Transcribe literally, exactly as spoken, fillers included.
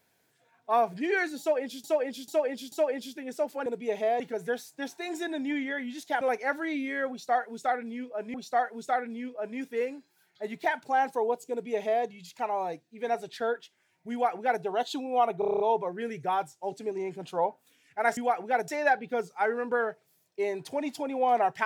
Uh, New Year's is so interesting, so interesting, so interesting, so interesting. It's so fun to be ahead because there's there's things in the new year you just can't, like every year we start we start a new a new we start we start a new a new thing, and you can't plan for what's going to be ahead. You just kind of like, even as a church, we want we got a direction we want to go, but really God's ultimately in control. And I see why we got to say that because I remember in twenty twenty-one our